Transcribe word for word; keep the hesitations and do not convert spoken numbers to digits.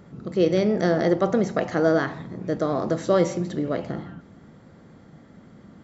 okay then uh at the bottom is white color lah the door the floor is seems to be white color